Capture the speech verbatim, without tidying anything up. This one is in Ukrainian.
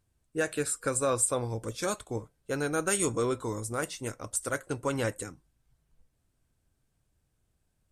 Як я сказав з самого початку, я не надаю великого значення абстрактним поняттям.